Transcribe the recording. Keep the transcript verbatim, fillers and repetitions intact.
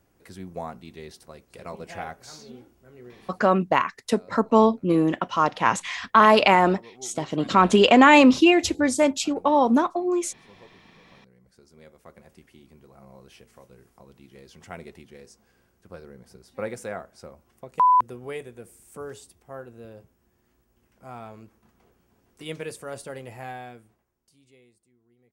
because we want D Js to like get all the tracks. Welcome back to Purple Noon, a podcast. I am Stephanie Conti, and I am here to present to you all not only. And we have a fucking F T P you can do all the shit for all the all the D Js. I'm trying to get D Js to play the remixes, but I guess they are. So fuck yeah. The way that the first part of the um the impetus for us starting to have D Js do remix.